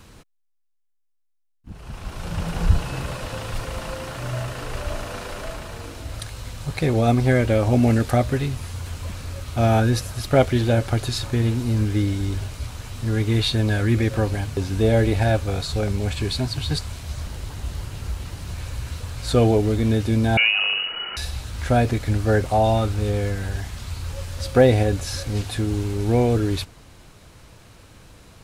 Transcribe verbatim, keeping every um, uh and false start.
Okay, well, I'm here at a homeowner property. Uh, this, this property is uh, participating in the irrigation uh, rebate program. They already have a soil moisture sensor system. So what we're going to do now is try to convert all their spray heads into rotary.